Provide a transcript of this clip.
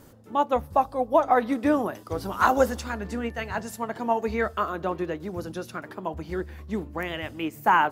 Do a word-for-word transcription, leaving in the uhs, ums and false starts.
Motherfucker, what are you doing? Girl, I wasn't trying to do anything. I just want to come over here. Uh-uh, don't do that. You wasn't just trying to come over here. You ran at me side